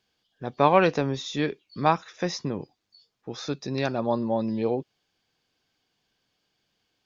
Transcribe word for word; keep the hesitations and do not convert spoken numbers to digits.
La parole est à Monsieur Marc Fesneau, pour soutenir l'amendement numéro